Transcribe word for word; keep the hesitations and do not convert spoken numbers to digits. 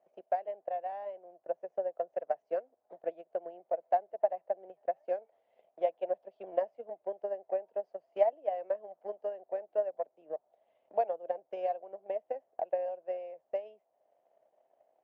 municipal entrará en un proceso de conservación, un proyecto muy importante para esta administración, ya que nuestro gimnasio es un punto de encuentro social y además un punto de encuentro deportivo. Bueno, durante algunos meses, alrededor de seis